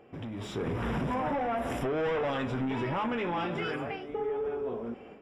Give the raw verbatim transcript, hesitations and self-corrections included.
do you sing? Four. Four lines of music. How many lines are in?